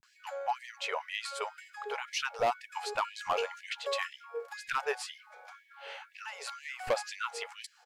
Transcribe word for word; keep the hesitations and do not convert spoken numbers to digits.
Opowiem Ci o miejscu, które przed laty powstało z marzeń właścicieli, z tradycji, ale i z mojej fascynacji własną